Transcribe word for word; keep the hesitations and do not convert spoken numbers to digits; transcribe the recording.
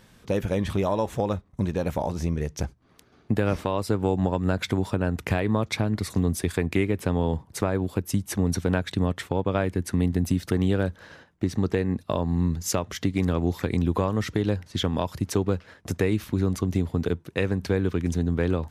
Einfach ein bisschen Anlauf holen und in dieser Phase sind wir jetzt. In dieser Phase, wo wir am nächsten Wochenende kein Match haben, das kommt uns sicher entgegen. Jetzt haben wir zwei Wochen Zeit, um uns auf den nächsten Match vorzubereiten, um intensiv zu trainieren, bis wir dann am Samstag in einer Woche in Lugano spielen. Es ist am achten Uhr oben. Der Dave aus unserem Team kommt eventuell übrigens mit dem Velo.